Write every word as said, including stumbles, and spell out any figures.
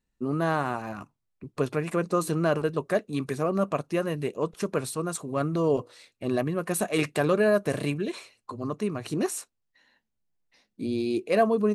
una, pues prácticamente todos en una red local y empezaban una partida de, de ocho personas jugando en la misma casa. El calor era terrible, como no te imaginas, y era muy bonito.